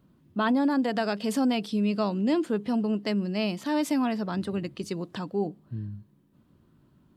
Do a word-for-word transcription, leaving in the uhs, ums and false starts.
만연한 데다가 개선의 기미가 없는 불평등 때문에 사회생활에서 만족을 느끼지 못하고 음.